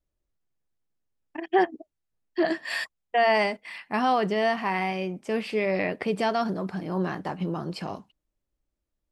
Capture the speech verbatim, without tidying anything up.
对，然后我觉得还就是可以交到很多朋友嘛，打乒乓球。